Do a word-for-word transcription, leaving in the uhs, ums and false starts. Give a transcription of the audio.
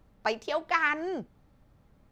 ไปเที่ยวกัน